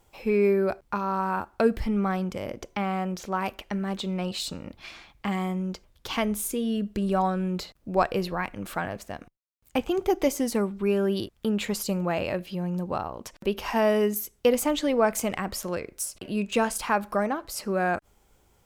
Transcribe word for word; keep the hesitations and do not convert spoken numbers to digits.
who are open-minded and like imagination and can see beyond what is right in front of them. I think that this is a really interesting way of viewing the world because it essentially works in absolutes. You just have grown-ups who are